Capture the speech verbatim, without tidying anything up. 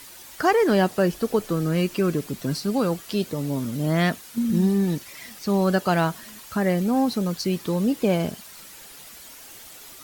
彼のやっぱり一言の影響力ってのはすごい大きいと思うのね。うん。うん、そう、だから彼のそのツイートを見て、